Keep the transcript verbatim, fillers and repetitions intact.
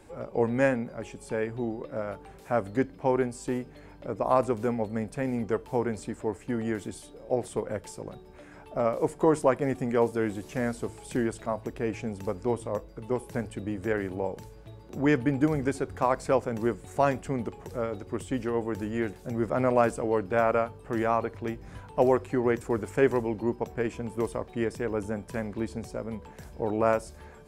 uh, or men, I should say, who uh, have good potency, uh, the odds of them of maintaining their potency for a few years is also excellent. Uh, of course, like anything else, there is a chance of serious complications, but those, are, those tend to be very low. We have been doing this at Cox Health, and we've fine-tuned the, uh, the procedure over the years, and we've analyzed our data periodically. Our cure rate for the favorable group of patients, those are P S A less than ten, Gleason seven or less,